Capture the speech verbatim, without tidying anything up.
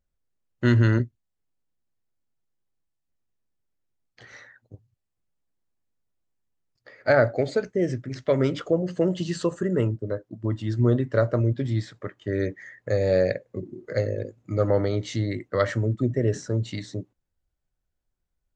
Uhum. É, com certeza, principalmente como fonte de sofrimento, né? O budismo ele trata muito disso, porque é, é, normalmente eu acho muito interessante isso